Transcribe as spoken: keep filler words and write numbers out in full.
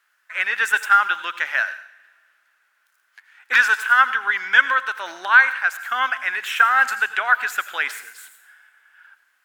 And it is a time to look ahead. It is a time to remember that the light has come and it shines in the darkest of places.